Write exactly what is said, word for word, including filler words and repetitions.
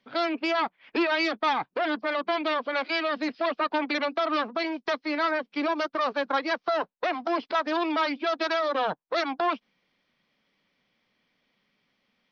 Y ahí está el pelotón de los elegidos dispuesto a complementar los veinte finales kilómetros de trayecto en busca de un maillot de oro, en busca